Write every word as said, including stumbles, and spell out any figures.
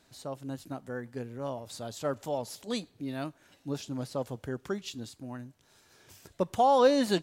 myself, and that's not very good at all. So I started to fall asleep, you know, listening to myself up here preaching this morning. But Paul is a